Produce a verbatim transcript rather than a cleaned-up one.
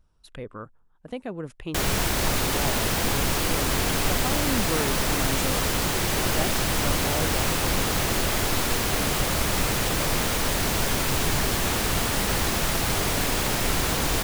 this paper, I think I would have painted the following words in Isaiah. Best of all life.